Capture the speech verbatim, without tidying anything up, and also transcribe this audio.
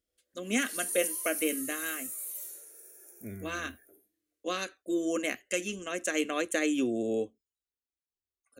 ตรงเนี้ยมันเป็นประเด็นได้ว่าว่ากูเนี่ยก็ยิ่งน้อยใจน้อยใจอยู่